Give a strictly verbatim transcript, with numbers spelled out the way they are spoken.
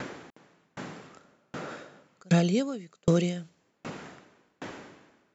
королева виктория